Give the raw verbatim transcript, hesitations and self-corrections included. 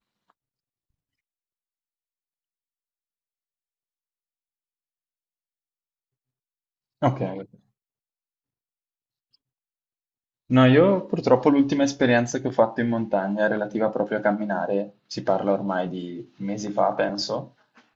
Ok. No, io purtroppo l'ultima esperienza che ho fatto in montagna è relativa proprio a camminare, si parla ormai di mesi fa, penso,